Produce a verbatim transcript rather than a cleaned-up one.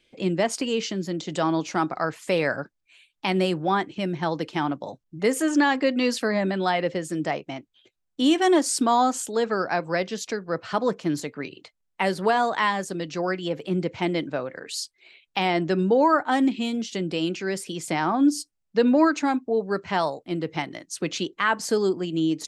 investigations into Donald Trump are fair and they want him held accountable. This is not good news for him in light of his indictment. Even a small sliver of registered Republicans agreed, as well as a majority of independent voters. And the more unhinged and dangerous he sounds, the more Trump will repel independents, which he absolutely needs